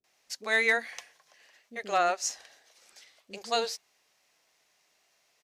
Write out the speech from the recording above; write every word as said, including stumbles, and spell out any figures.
wear your your gloves. Enclosed